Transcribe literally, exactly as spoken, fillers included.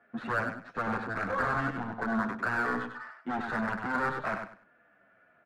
todos los laboratorios incomunicados y sometidos a